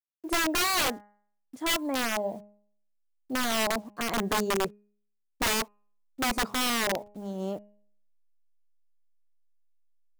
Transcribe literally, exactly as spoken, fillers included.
จริงๆก็ชอบแนวแนว อาร์ แอนด์ บี ป๊อปมิวสิคัลนี้